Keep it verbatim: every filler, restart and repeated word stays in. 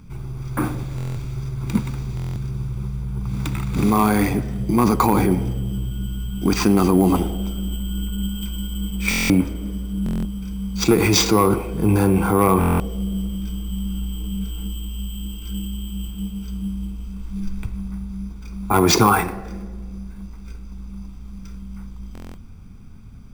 My mother caught him with another woman. She slit his throat and then her own. I was nine.